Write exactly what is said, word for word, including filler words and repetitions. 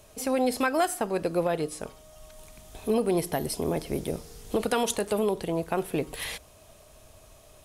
Сегодня не смогла с собой договориться, мы бы не стали снимать видео. Ну, потому что это внутренний конфликт.